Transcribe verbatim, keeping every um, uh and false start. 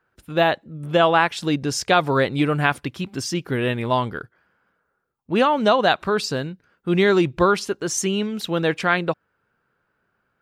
that they'll actually discover it and you don't have to keep the secret any longer. We all know that person who nearly bursts at the seams when they're trying to